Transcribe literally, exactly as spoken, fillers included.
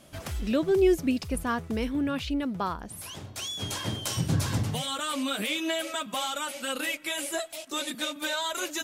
Global news beat के साथ मैं हूं नौशीन अब्बास। बारह महीने में बारह तरीके से तुझको प्यार